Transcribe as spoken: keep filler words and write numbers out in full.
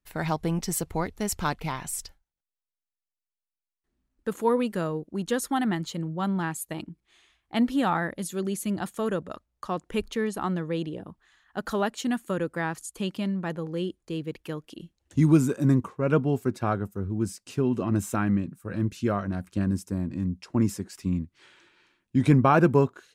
for helping to support this podcast. Before we go, we just want to mention one last thing. N P R is releasing a photo book called Pictures on the Radio, a collection of photographs taken by the late David Gilkey. He was an incredible photographer who was killed on assignment for N P R in Afghanistan in twenty sixteen. You can buy the book